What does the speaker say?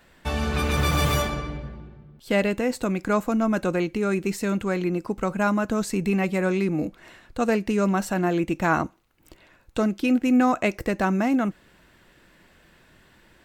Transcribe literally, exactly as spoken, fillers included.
Χαίρετε, στο μικρόφωνο με το δελτίο ειδήσεων του ελληνικού προγράμματος η Ντίνα Γερολίμου. Το δελτίο μας αναλυτικά. Τον κίνδυνο εκτεταμένων